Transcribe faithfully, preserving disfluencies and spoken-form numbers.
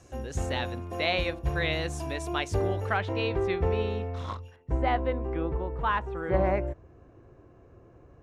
The seventh day of Christmas, my school crush gave to me seven Google Classroom. Six.